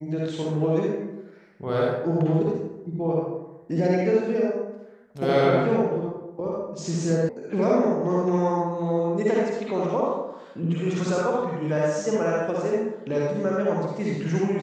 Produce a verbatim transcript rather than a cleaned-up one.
Une note sur le brevet. Ouais. Au brevet, quoi. Il y a l'anecdote vraie, hein. On Ouais. revient au brevet. C'est c'est- vraiment mon, mon- mon état d'esprit quand je rentre. Il faut savoir que de la sixième à la troisième, la vie de ma mère en dictée, j'ai toujours eu